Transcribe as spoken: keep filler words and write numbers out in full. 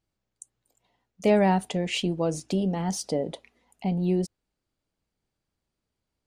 Thereafter she was demasted and used